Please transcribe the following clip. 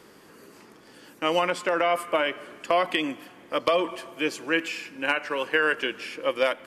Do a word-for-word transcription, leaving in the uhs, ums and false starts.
Now, I want to start off by talking about this rich natural heritage of that